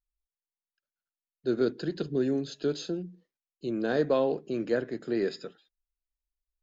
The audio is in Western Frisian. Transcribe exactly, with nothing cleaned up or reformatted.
Der wurdt tritich miljoen stutsen yn nijbou yn Gerkekleaster.